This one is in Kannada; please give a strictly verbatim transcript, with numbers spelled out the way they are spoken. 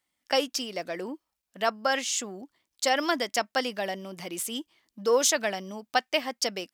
ಕೈಚೀಲಗಳು, ರಬ್ಬರ್ ಶೂ, ಚರ್ಮದ ಚಪ್ಪಲಿಗಳನ್ನು ಧರಿಸಿ ದೋಷಗಳನ್ನು ಪತ್ತೆಹಚ್ಚಬೇಕು.